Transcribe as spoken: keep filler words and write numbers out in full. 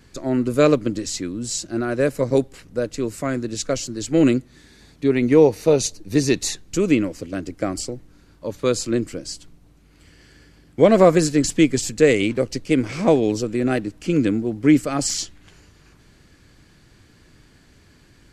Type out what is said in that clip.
on development issues, and I therefore hope that you'll find the discussion this morning during your first visit to the North Atlantic Council of personal interest. One of our visiting speakers today, Doctor Kim Howells of the United Kingdom, will brief us